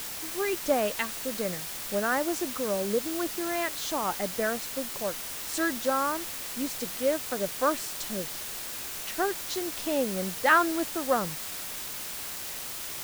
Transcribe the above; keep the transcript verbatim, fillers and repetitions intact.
Every day after dinner, when I was a girl living with your Aunt Shaw at Beresford Court, Sir John used to give for the first toast, Church and King, and down with the rum.